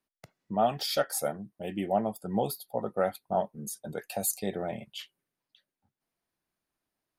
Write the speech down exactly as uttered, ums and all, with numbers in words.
Mount Shuksan may be one of the most photographed mountains in the Cascade Range.